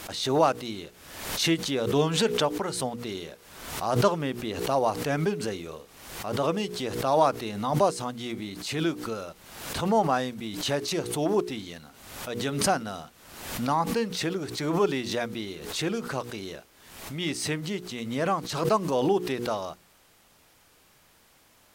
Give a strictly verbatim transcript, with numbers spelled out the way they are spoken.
Shivati, Chichi, Domshir Chapur Sonti, Adagmepi, Tawa Tambimzayo, Adagmiki, Tawati, Namba Sanjivi, Chiluk, Tamomayimbi, Chachi, Sowutian, Jimsana, Nantan Chiluk, Chivuli Jambi, Chilukaki, Mi Simji, Nyeran Chadanga Lutita.